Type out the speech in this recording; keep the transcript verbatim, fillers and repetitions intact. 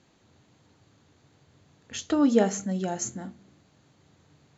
что ясно ясно